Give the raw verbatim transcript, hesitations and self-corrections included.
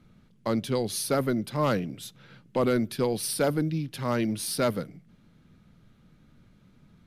until seven times, but until seventy times seven.